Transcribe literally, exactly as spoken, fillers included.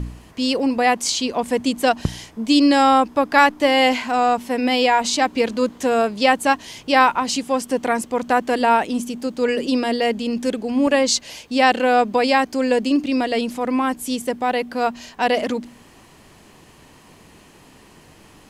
Un băiat și o fetiță. Din păcate, femeia și-a pierdut viața. Ea a și fost transportată la Institutul I M L din Târgu Mureș, iar băiatul, din primele informații, se pare că are rupt